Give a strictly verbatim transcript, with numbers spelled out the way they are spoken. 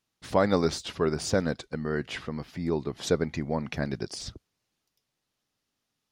Finalists for the Senate emerged from a field of seventy-one candidates.